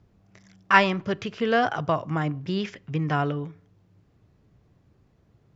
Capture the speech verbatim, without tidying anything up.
I am particular about my Beef Vindaloo